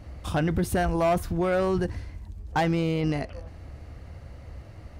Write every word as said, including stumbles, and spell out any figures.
one hundred percent Lost World. I mean,